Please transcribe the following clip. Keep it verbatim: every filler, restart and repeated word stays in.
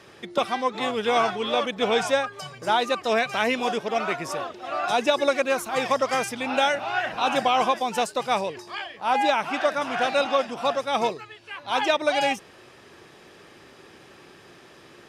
নিত্য সামগ্ৰীৰ মূল্য বৃদ্ধি হৈছে ৰাইজে তাহি মধুসূদন দেখিছে আজি আপোনালোকে চাৰিশ টকাৰ চিলিণ্ডাৰ আজি বাৰশ পঞ্চাছ টকা হ'ল আজি আশী টকা মিঠাতেল গৈ দুশ টকা হ'ল আজি আপোনালোকে